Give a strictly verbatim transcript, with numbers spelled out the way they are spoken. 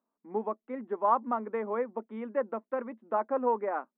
ਮੁਵੱਕਿਲ ਜਵਾਬ ਮੰਗਦੇ ਹੋਏ ਵਕੀਲ ਦੇ ਦਫ਼ਤਰ ਵਿੱਚ ਦਾਖਲ ਹੋ ਗਿਆ।